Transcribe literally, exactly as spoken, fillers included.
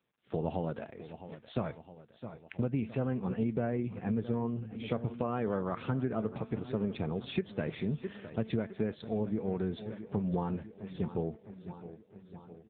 for the holidays. So, whether you're selling on eBay, Amazon, Shopify, or over one hundred other popular selling channels, ShipStation lets you access all of your orders from one simple